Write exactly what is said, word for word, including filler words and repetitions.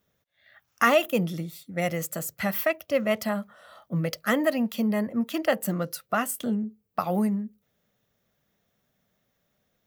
Eigentlich wäre es das perfekte Wetter, um mit anderen Kindern im Kinderzimmer zu basteln, bauen